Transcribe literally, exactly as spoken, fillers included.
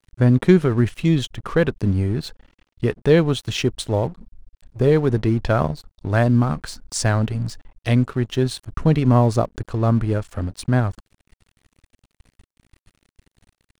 Vancouver refused to credit the news, yet there was the ship's log. There were the details, landmarks, soundings, anchorages for twenty miles up the Columbia from its mouth.